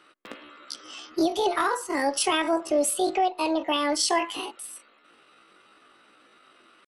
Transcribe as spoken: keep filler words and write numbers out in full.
You can also travel through secret underground shortcuts.